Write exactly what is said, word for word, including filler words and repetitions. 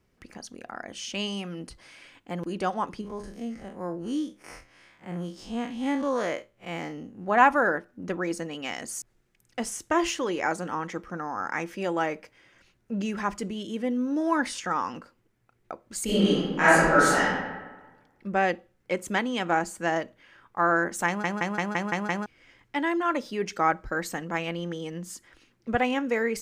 because we are ashamed and we don't want people to think that we're weak and we can't handle it, and whatever the reasoning is. Especially as an entrepreneur, I feel like you have to be even more strong, see me as a person. But it's many of us that are silent, silent, silent, silent, silent. And I'm not a huge God person by any means, but I am very